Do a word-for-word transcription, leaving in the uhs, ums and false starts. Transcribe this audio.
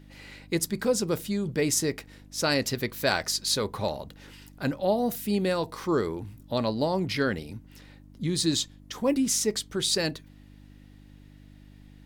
It's because of a few basic scientific facts, so-called. An all-female crew on a long journey uses twenty-six percent